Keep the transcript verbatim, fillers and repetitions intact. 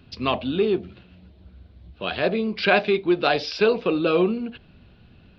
not live. For having traffic with thyself alone,